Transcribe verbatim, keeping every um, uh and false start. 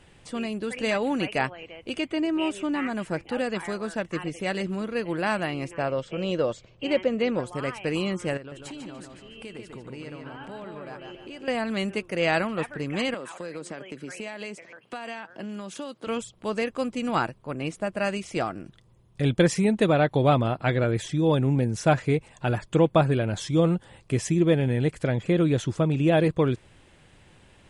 Es una industria única y que tenemos una manufactura de fuegos artificiales muy regulada en Estados Unidos y dependemos de la experiencia de los chinos que descubrieron la pólvora y realmente crearon los primeros fuegos artificiales para nosotros poder continuar con esta tradición. El presidente Barack Obama agradeció en un mensaje a las tropas de la nación que sirven en el extranjero y a sus familiares por el